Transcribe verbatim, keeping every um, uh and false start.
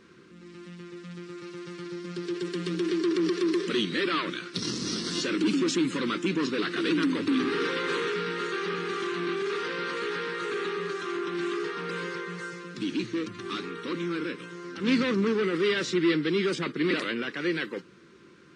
Primera hora. Servicios informativos de la cadena COPE. Dirige Antonio Herrero. Amigos, muy buenos días y bienvenidos a Primera Hora en la cadena COPE.